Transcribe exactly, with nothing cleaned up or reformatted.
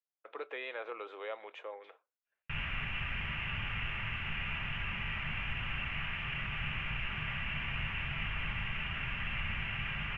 La proteína solo sube a mucho a uno.